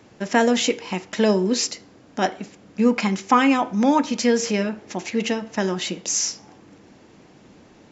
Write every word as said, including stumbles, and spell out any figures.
the fellowship have closed, but if you can find out more details here for future fellowships.